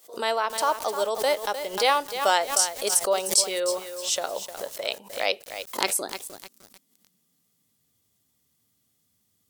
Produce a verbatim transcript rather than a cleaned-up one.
my laptop a little bit up and down, but it's going to show the thing, right? Excellent, excellent.